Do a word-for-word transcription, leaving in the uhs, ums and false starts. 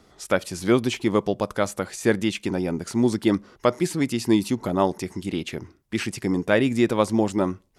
Ставьте звездочки в Apple подкастах, сердечки на Яндекс.Музыке, подписывайтесь на YouTube-канал Техники Речи, пишите комментарии, где это возможно.